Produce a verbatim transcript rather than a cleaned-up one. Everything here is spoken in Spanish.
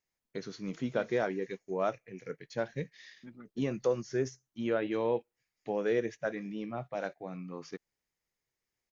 Eso significa que había que jugar el repechaje el y repechaje. entonces iba yo poder estar en Lima para cuando se